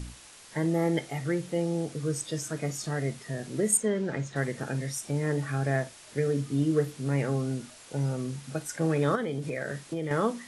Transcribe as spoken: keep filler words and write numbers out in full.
And then everything was just like I started to listen. I started to understand how to really be with my own, um, what's going on in here, you know?